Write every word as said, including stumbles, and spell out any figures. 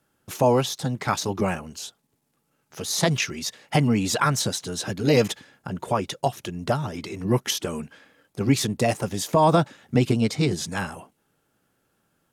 Forest and castle grounds. For centuries, Henry's ancestors had lived, and quite often died, in Rookstone, the recent death of his father making it his now.